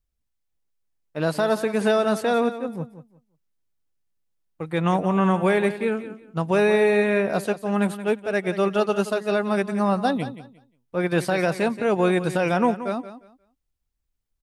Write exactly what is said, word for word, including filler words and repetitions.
El azar hace que se balancea la cuestión, pues. Porque no, uno no puede elegir, no puede hacer como un exploit para que todo el rato te salga el arma que tenga más daño. Puede que te salga siempre o puede que te salga nunca.